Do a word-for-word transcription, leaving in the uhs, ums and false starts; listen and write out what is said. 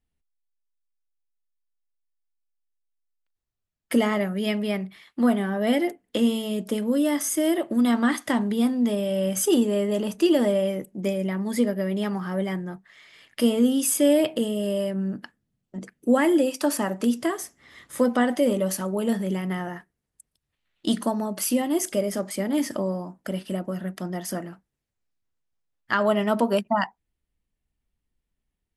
Claro, bien, bien. Bueno, a ver, eh, te voy a hacer una más también de, sí, de- del estilo de, de la música que veníamos hablando, que dice, em, ¿cuál de estos artistas fue parte de Los Abuelos de la Nada? Y como opciones, ¿querés opciones o crees que la puedes responder solo? Ah, bueno, no, porque esta,